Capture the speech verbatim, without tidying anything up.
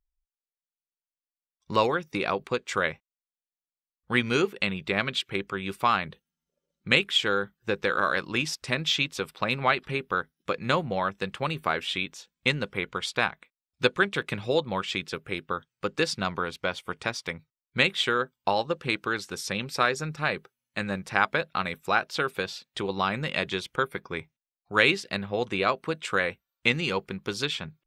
Lower the output tray. Remove any damaged paper you find. Make sure that there are at least ten sheets of plain white paper, but no more than twenty-five sheets, in the paper stack. The printer can hold more sheets of paper, but this number is best for testing. Make sure all the paper is the same size and type, and then tap it on a flat surface to align the edges perfectly. Raise and hold the output tray in the open position.